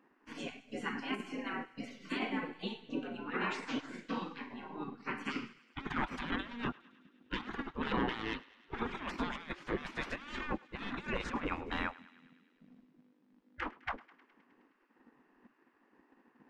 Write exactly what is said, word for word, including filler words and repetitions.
где безответственным, безцельным и не понимаешь, что от него хотят.